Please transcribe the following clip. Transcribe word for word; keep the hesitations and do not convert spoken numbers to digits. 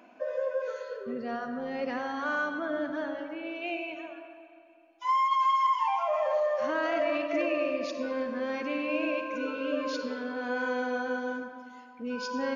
Ram Ram Hare Hare Krishna Hare Krishna Krishna